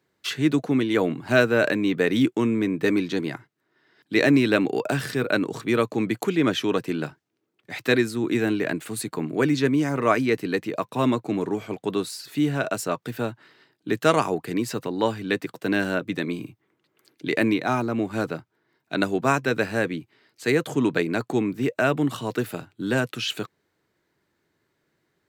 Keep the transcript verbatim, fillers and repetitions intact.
أشهدكم اليوم هذا أني بريء من دم الجميع، لأني لم أؤخر أن أخبركم بكل مشورة الله. احترزوا إذن لأنفسكم ولجميع الرعية التي أقامكم الروح القدس فيها أساقفة لترعوا كنيسة الله التي اقتناها بدمه، لأني أعلم هذا، أنه بعد ذهابي سيدخل بينكم ذئاب خاطفة لا تشفق